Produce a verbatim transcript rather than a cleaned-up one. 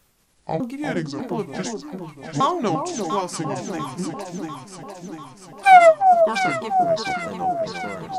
I'll give you an example of just long notes while singing. Of course, I give myself my notes.